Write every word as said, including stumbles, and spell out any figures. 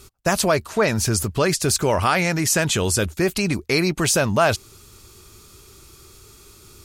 That's why Quince is the place to score high-end essentials at fifty to eighty percent less.